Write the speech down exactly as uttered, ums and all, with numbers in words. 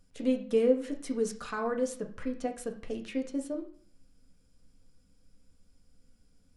Should he give to his cowardice the pretext of patriotism?